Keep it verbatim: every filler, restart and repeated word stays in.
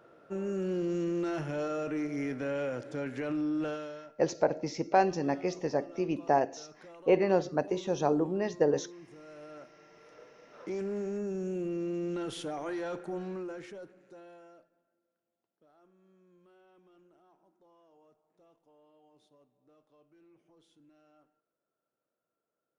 Els participants en aquestes activitats eren els mateixos alumnes de l'escola.